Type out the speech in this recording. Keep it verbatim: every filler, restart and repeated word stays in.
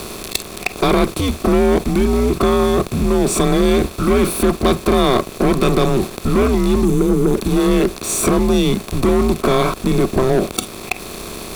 Arakiplo binuka nosane luefepatra odadam lonimu lolo ye sramai donika ilepango.